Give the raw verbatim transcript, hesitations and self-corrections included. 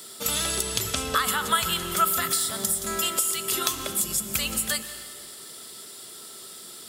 I have my imperfections, insecurities, things that